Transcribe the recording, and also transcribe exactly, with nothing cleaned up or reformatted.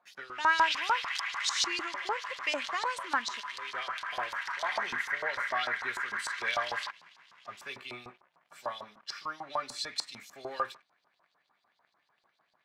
Tiro por apertar as manchas. Probably four or five different scales. I'm thinking from true one sixty-fourth